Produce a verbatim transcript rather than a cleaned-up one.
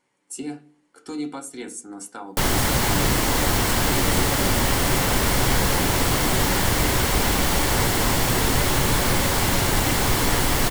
Те, кто непосредственно сталкивается